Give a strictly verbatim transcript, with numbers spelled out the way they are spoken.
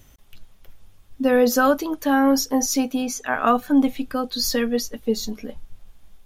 The resulting towns and cities are often difficult to service efficiently.